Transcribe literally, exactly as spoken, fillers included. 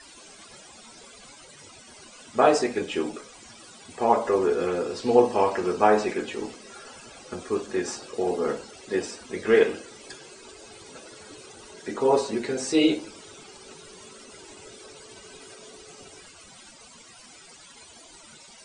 bicycle tube, part of a, a small part of a bicycle tube, and put this over this the grill, because you can see